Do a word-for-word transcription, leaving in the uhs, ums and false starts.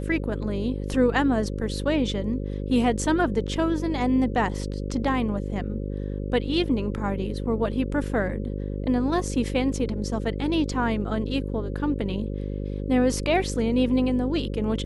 Frequently, through Emma's persuasion, he had some of the chosen and the best to dine with him, but evening parties were what he preferred, and unless he fancied himself at any time unequal to company, there was scarcely an evening in the week in which